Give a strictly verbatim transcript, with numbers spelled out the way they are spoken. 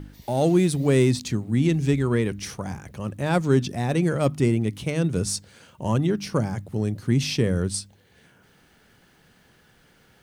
Always ways to reinvigorate a track. On average, adding or updating a canvas on your track will increase shares